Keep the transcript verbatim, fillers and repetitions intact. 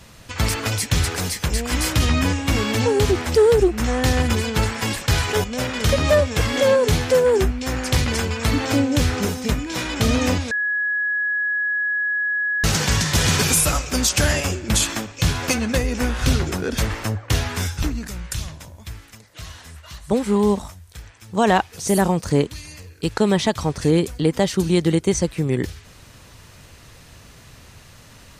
Something strange in your neighborhood. Who you gonna call? Bonjour. Voilà, c'est la rentrée. Et comme à chaque rentrée, les tâches oubliées de l'été s'accumulent.